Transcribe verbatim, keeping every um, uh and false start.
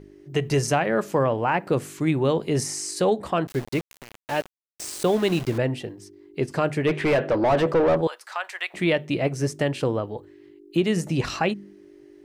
the desire for a lack of free will is so contradictory at so many dimensions. It's contradictory at the logical level. It's contradictory at the existential level. It is the height